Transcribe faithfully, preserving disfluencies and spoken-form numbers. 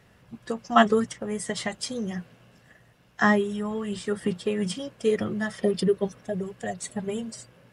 Tô com uma dor de cabeça chatinha. Aí hoje eu fiquei o dia inteiro na frente do computador, praticamente.